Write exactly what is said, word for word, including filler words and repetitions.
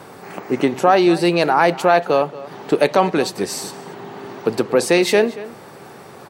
You can try using an eye tracker to accomplish this, but the precision